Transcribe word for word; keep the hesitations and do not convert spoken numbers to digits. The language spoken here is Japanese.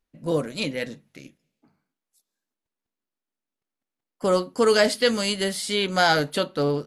ゴールに入れるっていう。転、転がしてもいいですし、まあ、ちょっと